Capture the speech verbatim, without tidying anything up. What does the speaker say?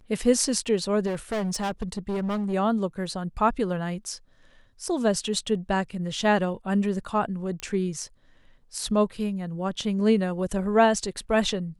If his sisters or their friends happened to be among the onlookers on popular nights, Sylvester stood back in the shadow under the cottonwood trees, smoking and watching Lena with a harassed expression.